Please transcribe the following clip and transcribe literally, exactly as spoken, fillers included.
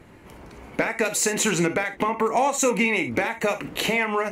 Backup sensors in the back bumper, also getting a backup camera